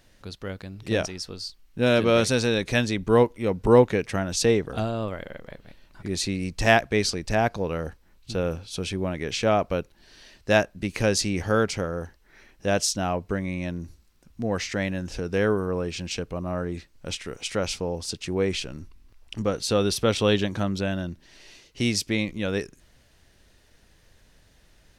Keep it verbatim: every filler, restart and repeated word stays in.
was broken. Kenzie's yeah. was. Yeah, but I was saying that Kenzie broke, you know, broke it trying to save her. Oh, right, right, right, right. Okay. Because he ta- basically tackled her to mm-hmm. so she wouldn't get shot. But that because he hurt her, that's now bringing in more strain into their relationship on already a st- stressful situation. But so the special agent comes in and he's being, you know, they